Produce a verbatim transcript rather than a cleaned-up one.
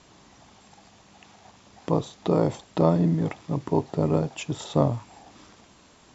поставь таймер на полтора часа